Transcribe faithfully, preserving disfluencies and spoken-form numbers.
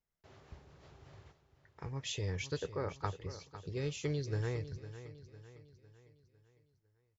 А вообще, что такое апрес? Я еще не знаю это.